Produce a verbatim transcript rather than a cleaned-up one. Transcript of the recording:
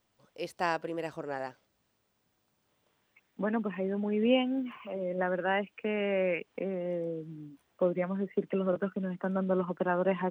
esta primera jornada? Bueno, pues ha ido muy bien. Eh, la verdad es que eh, podríamos decir que los datos que nos están dando los operadores